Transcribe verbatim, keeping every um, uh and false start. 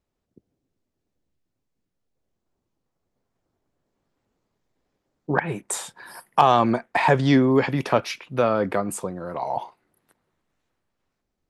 Right. Um, have you have you touched the Gunslinger at all?